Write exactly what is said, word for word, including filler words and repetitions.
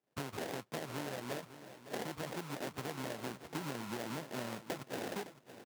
pour faire réellement, c'est possible de la mondialement en